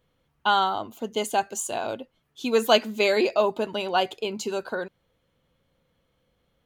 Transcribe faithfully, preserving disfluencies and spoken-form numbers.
um, for this episode, he was like very openly like into the curtain.